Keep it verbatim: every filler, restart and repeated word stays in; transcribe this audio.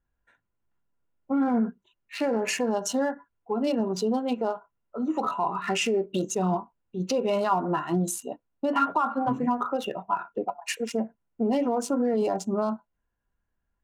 嗯，是的，是的。其实国内的，我觉得那个呃路考还是比较比这边要难一些，因为它划分的非嗯。常科学化，对吧？是不是？你那时候是不是也什么